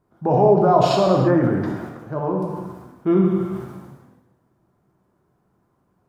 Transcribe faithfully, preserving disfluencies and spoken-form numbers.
Behold, thou son of David. Hello? Who?